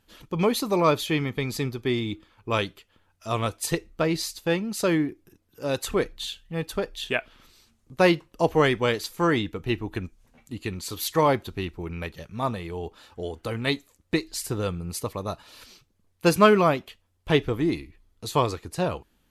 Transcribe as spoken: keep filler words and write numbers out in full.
But most of the live streaming things seem to be like on a tip-based thing. So uh, Twitch, you know Twitch? Yeah. They operate where it's free, but people can you can subscribe to people and they get money or or donate bits to them and stuff like that. There's no like pay-per-view, as far as I could tell.